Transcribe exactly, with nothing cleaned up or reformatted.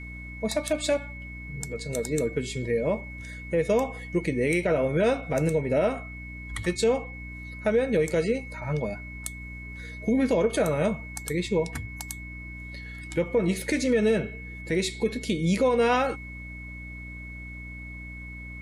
어, 샵샵샵 마찬가지 넓혀주시면 돼요. 그래서 이렇게 네 개가 나오면 맞는 겁니다. 됐죠? 하면 여기까지 다 한 거야. 고급 일터 어렵지 않아요. 되게 쉬워. 몇 번 익숙해지면은 되게 쉽고, 특히 이거나